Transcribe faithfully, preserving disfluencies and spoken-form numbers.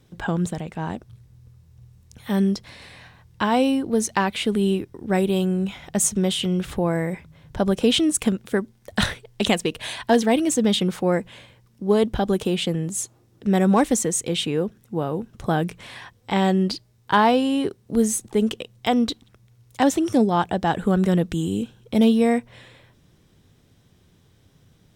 poems that I got. And I was actually writing a submission for publications com- for I can't speak. I was writing a submission for Wood Publications Metamorphosis issue. Whoa, plug. And I was thinking, and I was thinking a lot about who I'm going to be in a year.